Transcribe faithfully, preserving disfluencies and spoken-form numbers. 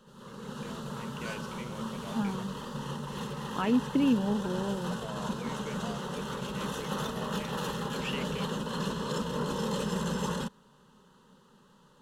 ice cream हो हो